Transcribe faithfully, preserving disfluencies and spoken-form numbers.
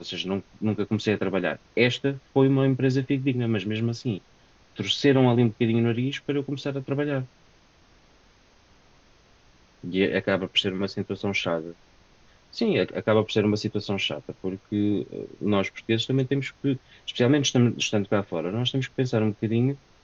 ou seja, não, nunca comecei a trabalhar. Esta foi uma empresa fidedigna, mas mesmo assim, torceram ali um bocadinho o nariz para eu começar a trabalhar. E acaba por ser uma situação chata. Sim, a- acaba por ser uma situação chata, porque eh, nós portugueses também temos que, especialmente estando, estando cá fora, nós temos que pensar um bocadinho